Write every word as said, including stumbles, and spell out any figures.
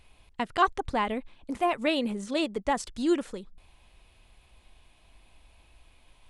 I've got the platter, and that rain has laid the dust beautifully.